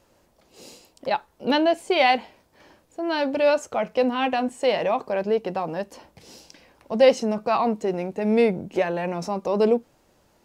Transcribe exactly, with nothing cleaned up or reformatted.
Ja, men det ser, sånn der brødskalken her, den ser jo akkurat likedan ut. Og det er ikke noe antydning til mygg eller noe sånt, og det lukter